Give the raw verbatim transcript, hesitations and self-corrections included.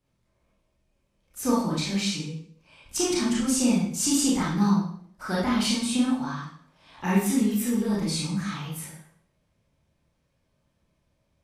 坐火车时，经常出现嬉戏打闹和大声喧哗而自娱自乐的熊孩子。